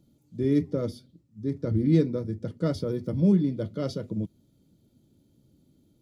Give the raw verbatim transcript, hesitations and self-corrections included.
de estas, de estas viviendas, de estas casas, de estas muy lindas casas, como